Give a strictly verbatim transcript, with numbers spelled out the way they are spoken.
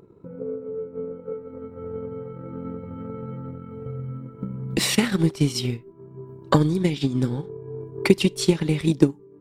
Ferme tes yeux en imaginant que tu tires les rideaux